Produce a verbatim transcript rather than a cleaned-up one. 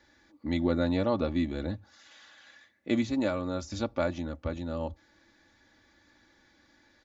Mi guadagnerò da vivere? E vi segnalo nella stessa pagina, pagina otto,